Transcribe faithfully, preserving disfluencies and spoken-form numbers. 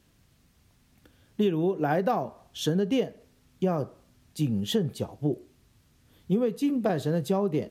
例如来到神的殿，要谨慎脚步，因为敬拜神的焦点